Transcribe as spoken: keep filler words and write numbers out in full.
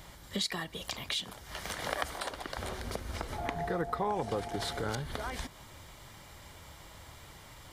There's got to be a connection. I got a call about this guy.